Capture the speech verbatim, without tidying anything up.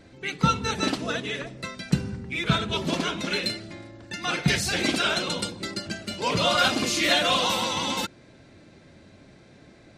Vizcondes del Fuelle, hidalgo con hambre, marqués gitano, olor a puchero.